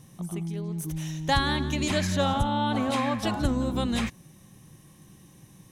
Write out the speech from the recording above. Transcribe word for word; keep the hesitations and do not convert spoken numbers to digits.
Als ik je danke wieder schon, ich hab schon genug von dem